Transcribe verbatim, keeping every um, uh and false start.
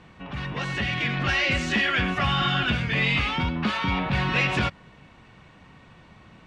What's taking place here in front of me?